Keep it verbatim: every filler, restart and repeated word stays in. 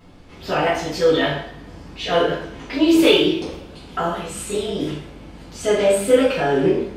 Sorry, that's Matilda. Show. Can you see? Oh, I see. So there's silicone